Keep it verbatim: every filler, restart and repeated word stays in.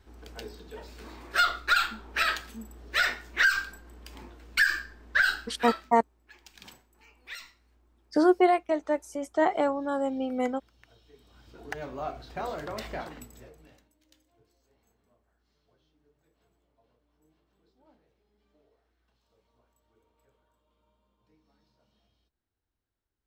I suggest this. ¿Tú supieras que el taxista es uno de mis menos? We have lots. Tell her, don't you?